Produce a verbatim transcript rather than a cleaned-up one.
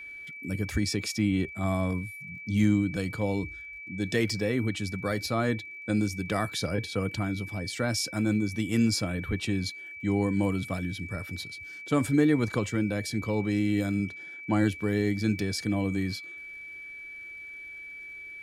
like a three sixty of you they call the day-to-day, which is the bright side. Then there's the dark side, so at times of high stress. And then there's the inside, which is your motives, values, and preferences. So I'm familiar with Culture Index and Kolbe and Myers-Briggs and DISC and all of these.